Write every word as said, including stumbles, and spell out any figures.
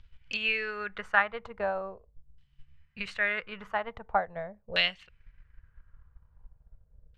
you decided to go. You started. You decided to partner with